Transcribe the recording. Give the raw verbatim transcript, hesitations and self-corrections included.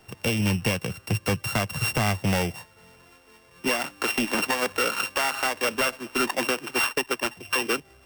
eenendertig. Dus dat gaat gestaag omhoog. Ja, precies. En zolang het uh, gestaag gaat, ja, blijft het natuurlijk ontzettend verschrikkelijk en vervelend.